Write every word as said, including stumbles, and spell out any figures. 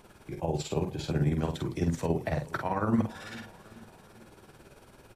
Also, just send an email to info at carm